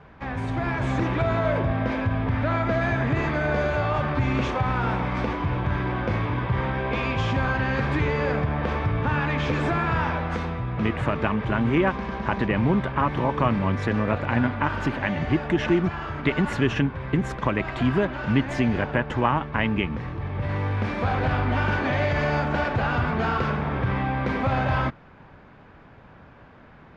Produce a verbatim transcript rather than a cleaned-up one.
Mit Verdammt lang her hatte der Mundart-Rocker neunzehnhunderteinundachtzig einen Hit geschrieben, der inzwischen ins kollektive Mitsingrepertoire einging.